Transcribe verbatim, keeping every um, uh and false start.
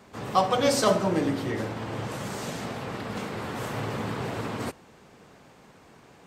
अपने शब्दों में लिखिएगा।